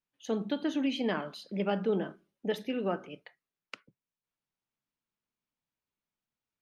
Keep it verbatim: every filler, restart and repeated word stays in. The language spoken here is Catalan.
Són totes originals, llevat d'una, d'estil gòtic.